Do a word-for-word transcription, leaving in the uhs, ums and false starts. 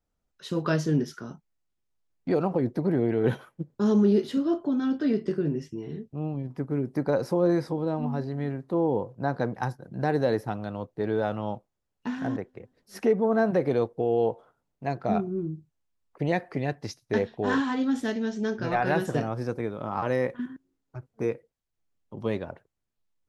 紹介するんですか？いや、なんか言ってくるよ、いろいろ。ああ、もうゆ小学校になると言ってくるんですね。うん、言ってくる。っていうか、そういう相談をうん。始めると、なんか、あ、誰々さんが乗ってる、あの、なんだっあけ、スケボーなんだけど、こう、なんあ、うんか、うん。くにゃっくにゃってしてあ、て、こああ、あります、あります。なんう、ね、かわあれなんつったかなかります。忘れちゃったけど、ああれ、あ、あって、覚えがある。